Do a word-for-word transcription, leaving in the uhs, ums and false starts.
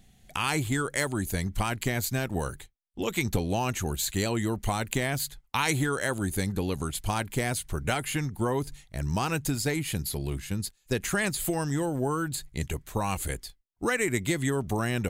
I Hear Everything Podcast Network. Looking to launch or scale your podcast? I Hear Everything delivers podcast production, growth, and monetization solutions that transform your words into profit. Ready to give your brand a